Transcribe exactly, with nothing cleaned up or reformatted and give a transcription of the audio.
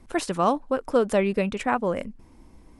First of all, what clothes are you going to travel in?